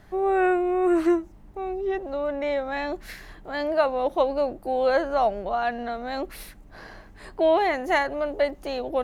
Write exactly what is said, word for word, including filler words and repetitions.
มึงคิดดูดิแม่งแม่งกลับมาคบกับกูแค่สองวันนะแม่งกูเห็นแชทมันไปจีบคน